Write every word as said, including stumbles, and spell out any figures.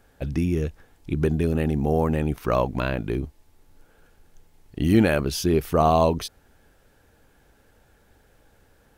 idea you've been doing any more than any frog might do. You never see frogs.